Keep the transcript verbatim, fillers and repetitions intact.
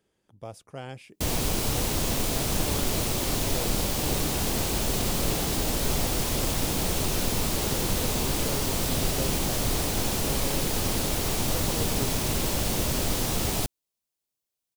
bus crash.